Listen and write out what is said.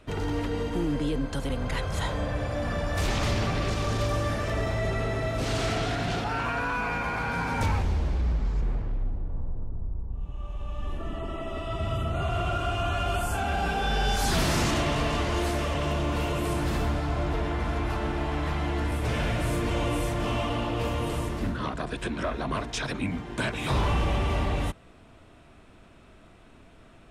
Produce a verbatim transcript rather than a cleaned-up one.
Un viento de venganza. Nada detendrá la marcha de mi imperio.